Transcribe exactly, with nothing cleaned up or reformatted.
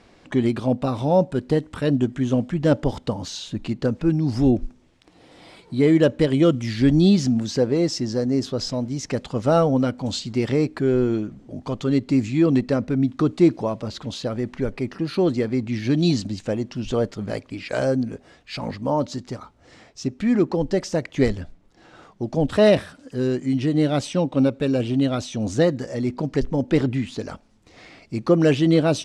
que les grands-parents peut-être prennent de plus en plus d'importance, ce qui est un peu nouveau. Il y a eu la période du jeunisme, vous savez, ces années soixante-dix quatre-vingts, on a considéré que bon, quand on était vieux, on était un peu mis de côté, quoi, parce qu'on ne servait plus à quelque chose. Il y avait du jeunisme, il fallait toujours être avec les jeunes, le changement, et cetera. Ce n'est plus le contexte actuel. Au contraire, euh, une génération qu'on appelle la génération Z, elle est complètement perdue, celle-là. Et comme la génération